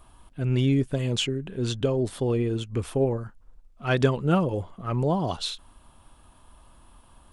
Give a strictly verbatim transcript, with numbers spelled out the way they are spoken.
And the youth answered as dolefully as before, "I don't know. I'm lost."